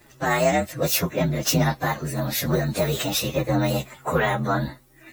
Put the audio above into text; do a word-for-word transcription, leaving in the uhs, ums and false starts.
pályát, vagy sok ember csinál párhuzamosan olyan tevékenységet, amelyek korábban